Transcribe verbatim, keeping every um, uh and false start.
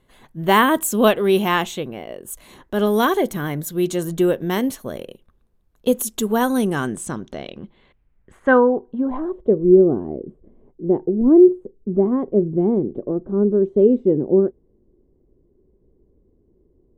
That's what rehashing is. But a lot of times we just do it mentally. It's dwelling on something. So you have to realize that once that event or conversation or